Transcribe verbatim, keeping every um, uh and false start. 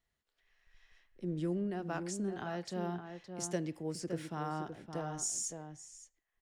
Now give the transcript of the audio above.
Im jungen Erwachsenenalter ist dann die große Gefahr, dass